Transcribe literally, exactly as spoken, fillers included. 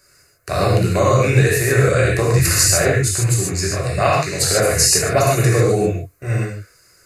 Par exemple, demain, nous, on avait fait euh, à l'époque des freestyles sponsorisés par des marques, et dans ce cas-là, il fallait citer la marque, on mettait pas de gros mots. Mmh.